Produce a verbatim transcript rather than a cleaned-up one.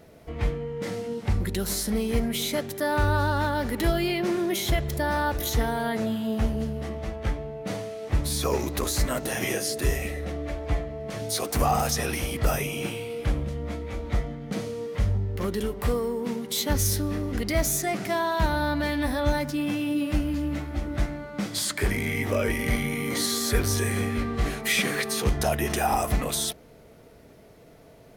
Kdo sny jim šeptá, kdo jim šeptá přání? Jsou to snad hvězdy, co tváře líbají. Pod rukou času, kde se kámen hladí, skrývají slzy všech, co tady dávno spí.